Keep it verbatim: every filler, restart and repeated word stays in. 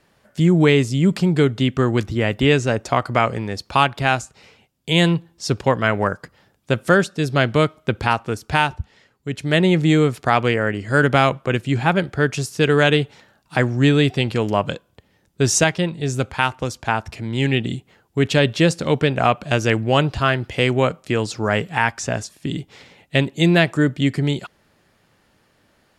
few ways you can go deeper with the ideas I talk about in this podcast and support my work. The first is my book, The Pathless Path, which many of you have probably already heard about, but if you haven't purchased it already, I really think you'll love it. The second is the Pathless Path community, which I just opened up as a one-time pay what feels right access fee. And in that group, you can meet